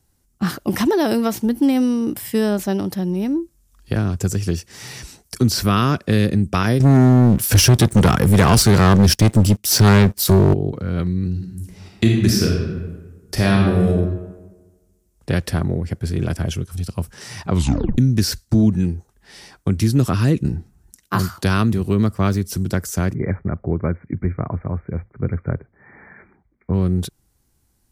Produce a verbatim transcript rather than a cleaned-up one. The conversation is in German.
Ach, und kann man da irgendwas mitnehmen für sein Unternehmen? Ja, tatsächlich. Und zwar äh, in beiden verschütteten oder wieder ausgegrabenen Städten gibt es halt so ähm, Imbisse, Thermo, der Thermo, ich habe jetzt den lateinischen Begriff nicht drauf, aber so Imbissbuden. Und die sind noch erhalten. Ach. Und da haben die Römer quasi zur Mittagszeit ihr Essen abgeholt, weil es üblich war, außer aus der Mittagszeit. Und